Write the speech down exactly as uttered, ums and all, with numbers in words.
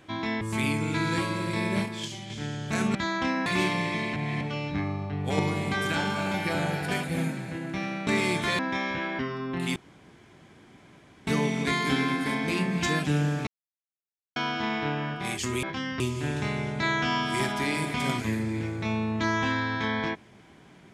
Filleres emlékeim, oly drágák nekem, nékem kidobni őket nincsen, és mind értéktelen.